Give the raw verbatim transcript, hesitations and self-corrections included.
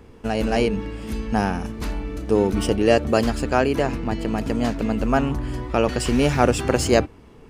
lain-lain. Nah, tuh bisa dilihat banyak sekali dah macam-macamnya teman-teman. Kalau kesini harus persiap